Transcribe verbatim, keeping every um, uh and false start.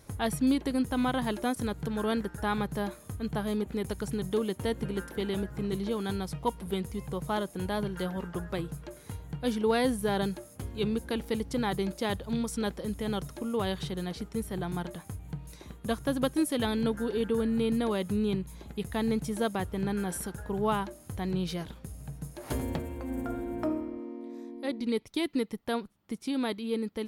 اسميتك تمره هل تنسنا التمروان التامة انت غيمت نتكسن الدولة تاتقلت في ليمت النلجة وناس كوب ثمانية وعشرين توفارة اندازل دهور دبي اجل وايز زارن يمكل فلتشن عدن تشاد ام سنه انترنت كله ويخشلنا شتين سلام مرده دختز باتن سلا نغو ايدو نين نوادنين يكان انتزابات الناس كروا تنيجر ادي نتكيت نت تتيما دي نتل